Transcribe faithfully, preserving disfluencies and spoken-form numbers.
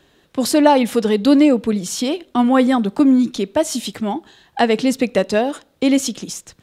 Pour cela, il faudrait donner aux policiers un moyen de communiquer pacifiquement avec les spectateurs et les cyclistes.